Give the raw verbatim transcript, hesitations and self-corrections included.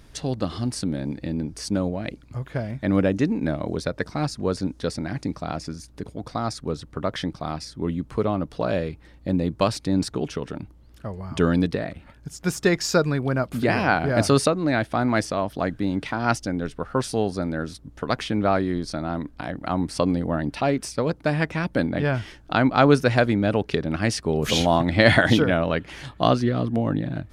told the huntsman in Snow White. Okay. And what I didn't know was that the class wasn't just an acting class. Is the whole class was a production class where you put on a play and they bust in school children. Oh, wow. During the day. It's the stakes suddenly went up for yeah. you. Yeah. And so suddenly I find myself like being cast, and there's rehearsals and there's production values, and I'm I, I'm suddenly wearing tights. So what the heck happened? Like, yeah. I'm I was the heavy metal kid in high school with the long hair, sure. you know, like Ozzy Osbourne, yeah.